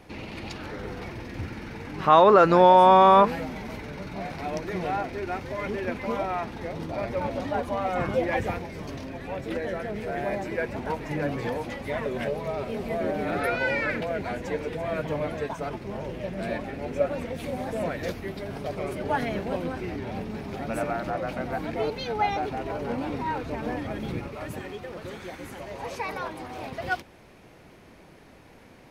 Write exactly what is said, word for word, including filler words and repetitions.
好了喏。